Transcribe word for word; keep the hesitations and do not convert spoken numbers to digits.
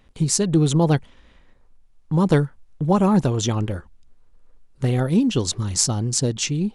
He said to his mother, "Mother, what are those yonder?" "They are angels, my son," said she.